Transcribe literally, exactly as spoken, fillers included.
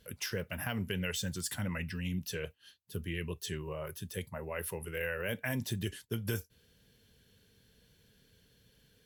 a trip and haven't been there since. It's kind of my dream to to be able to uh, to take my wife over there and, and to do the the